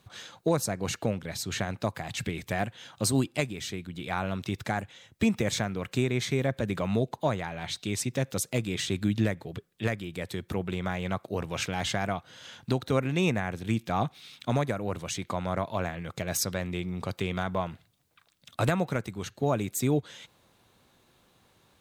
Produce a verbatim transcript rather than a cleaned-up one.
Országos kongresszusán Takács Péter, az új egészségügyi államtitkár, Pintér Sándor kérésére pedig a MOK ajánlást készített az egészségügy legob, legégető problémáinak orvoslására. doktor Lénárd Rita, a Magyar Orvosi Kamara alelnöke lesz a vendégünk a témában. A Demokratikus Koalíció